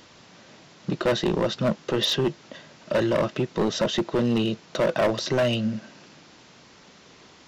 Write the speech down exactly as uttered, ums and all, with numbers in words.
Because it was not pursued, a lot of people subsequently thought I was lying.